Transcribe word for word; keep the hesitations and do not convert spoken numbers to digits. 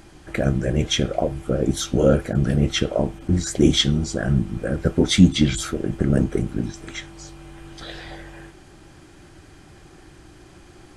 and the nature of uh, its work and the nature of legislations and uh, the procedures for implementing legislations.